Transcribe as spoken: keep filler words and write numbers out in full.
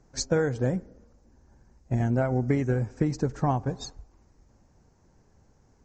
next Thursday, and that will be the Feast of Trumpets.